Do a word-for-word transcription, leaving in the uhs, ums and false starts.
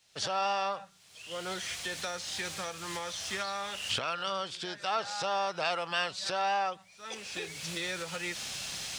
स्वनुष्ठितस्य धर्मस्य स्वनुष्ठितस्य धर्मस्य संसिद्धिर्हरि